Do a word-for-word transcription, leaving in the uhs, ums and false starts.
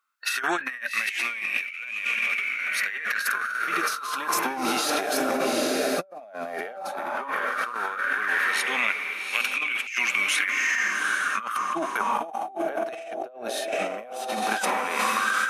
Сегодня ночное недержание в подобных обстоятельствах видится следствием естественного. Нормальной реакции ребенка, которого, вырвав из дома, воткнули в чуждую среду. Но в ту эпоху это считалось мерзким преступлением.